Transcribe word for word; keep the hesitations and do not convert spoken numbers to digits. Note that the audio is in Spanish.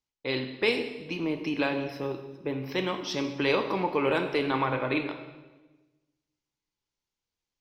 El P-dimetilazobenceno se empleó como colorante en la margarina.